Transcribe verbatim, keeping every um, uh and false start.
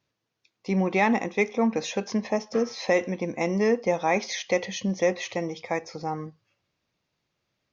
Die moderne Entwicklung des Schützenfestes fällt mit dem Ende der reichsstädtischen Selbstständigkeit zusammen.